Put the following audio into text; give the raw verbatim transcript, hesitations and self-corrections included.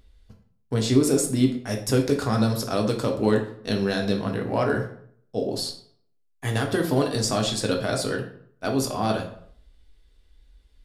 When she was asleep, I took the condoms out of the cupboard and ran them underwater holes. I nabbed her phone and saw she set a password. That was odd.